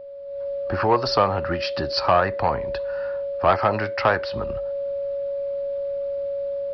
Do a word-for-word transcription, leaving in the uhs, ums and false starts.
Before the sun had reached its high point, five hundred tribesmen